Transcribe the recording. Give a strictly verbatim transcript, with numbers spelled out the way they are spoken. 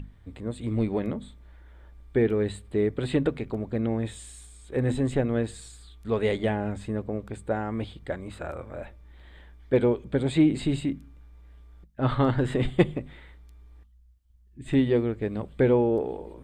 y muy buenos, pero este, pero siento que como que no es, en esencia no es lo de allá, sino como que está mexicanizado, ¿verdad? Pero, pero sí, sí, sí, ajá, sí, sí, yo creo que no, pero